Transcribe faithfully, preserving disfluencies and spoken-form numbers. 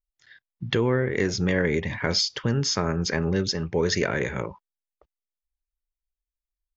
Dorr is married, has twin sons and lives in Boise, Idaho.